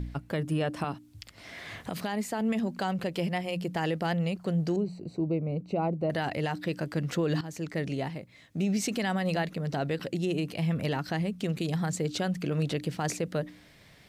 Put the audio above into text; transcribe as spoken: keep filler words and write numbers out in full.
कर दिया था। अफ़गानिस्तान में हुक्काम का कहना है कि तालिबान ने कुंदूज सूबे में चार दर्रा इलाके का कंट्रोल हासिल कर लिया है। बीबीसी के नामा निगार के मुताबिक ये एक अहम इलाका है क्योंकि यहाँ से चंद किलोमीटर के फासले पर